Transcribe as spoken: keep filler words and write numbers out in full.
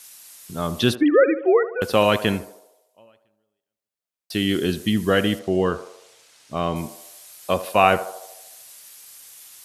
Um, just be ready for it. That's all I can to you is be ready for um, a five